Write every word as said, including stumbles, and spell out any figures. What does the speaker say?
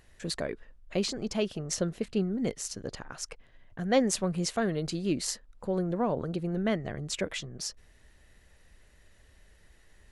spectroscope, patiently taking some fifteen minutes to the task, and then swung his phone into use, calling the roll and giving the men their instructions.